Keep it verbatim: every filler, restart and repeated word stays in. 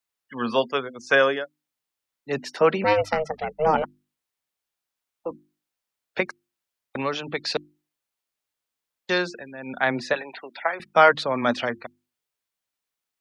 resulted in failure? It's thirty-nine sensitive. No, no. So, pixel, conversion pixel, and then I'm selling through Thrive cards on my Thrive card.